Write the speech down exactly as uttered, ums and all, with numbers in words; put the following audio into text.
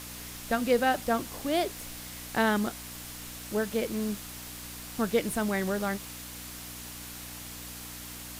Don't give up. Don't quit. Um, we're getting, we're getting somewhere, and we're learning.